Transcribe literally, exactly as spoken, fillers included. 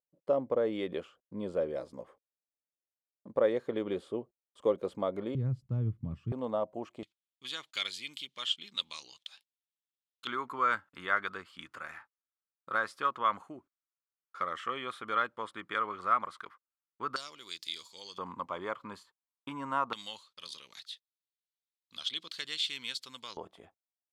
Там проедешь, не завязнув. Проехали в лесу, сколько смогли, и, оставив машину на опушке, взяв корзинки, пошли на болото. Клюква — ягода хитрая. Растет в мху. Хорошо ее собирать после первых заморозков. Выдавливает ее холодом на поверхность, и не надо мох разрывать. Нашли подходящее место на болоте.